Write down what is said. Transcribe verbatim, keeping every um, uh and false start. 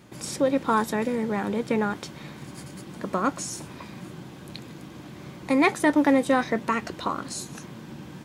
This is what her paws are. They're rounded. They're not like a box. And next up, I'm going to draw her back paws.